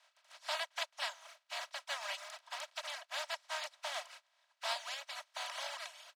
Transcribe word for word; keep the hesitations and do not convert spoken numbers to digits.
Select it down, enter the ring, holding an oversized ball while waving forlornly.